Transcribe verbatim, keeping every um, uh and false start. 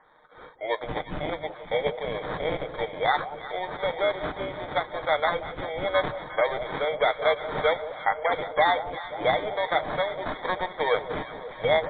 Pô, não consigo, colocando fundo no ar, os melhores filmes artesanais de Minas, valorizando a tradição, a qualidade e a inovação dos produtores.